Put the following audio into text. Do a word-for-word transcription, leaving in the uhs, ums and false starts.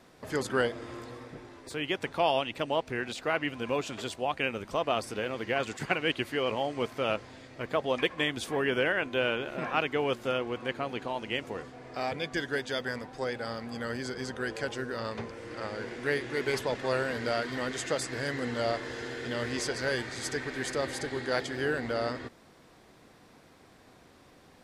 It feels great. So you get the call and you come up here. Describe even the emotions just walking into the clubhouse today. I know the guys are trying to make you feel at home with uh, a couple of nicknames for you there, and uh, how to go with uh, with Nick Hundley calling the game for you. Uh, Nick did a great job behind the plate. Um, you know, he's a, he's a great catcher, um, uh, great great baseball player, and uh, you know, I just trusted him. And uh, you know, he says, "Hey, just stick with your stuff, stick with what got you here." And uh,